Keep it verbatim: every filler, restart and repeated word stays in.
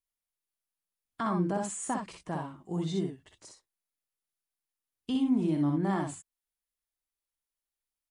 Andas sakta och djupt. In genom näsan.